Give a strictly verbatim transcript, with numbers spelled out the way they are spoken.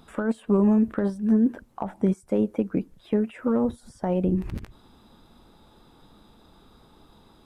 First woman president of the State Agricultural Society.